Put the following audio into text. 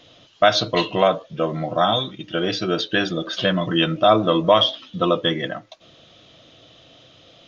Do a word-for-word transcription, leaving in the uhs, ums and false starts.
Passa pel Clot del Morral i travessa després l'extrem oriental del Bosc de la Peguera.